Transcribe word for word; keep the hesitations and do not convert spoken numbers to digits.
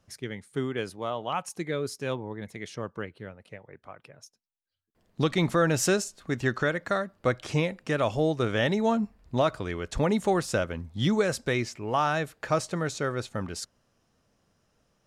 Thanksgiving food as well. Lots to go still, but we're going to take a short break here on the Can't Wait podcast. Looking for an assist with your credit card, but can't get a hold of anyone? Luckily, with twenty-four seven U S-based live customer service from Discover,